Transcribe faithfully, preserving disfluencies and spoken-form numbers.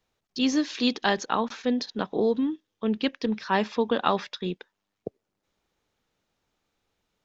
Diese flieht als Aufwind nach oben und gibt dem Greifvogel Auftrieb.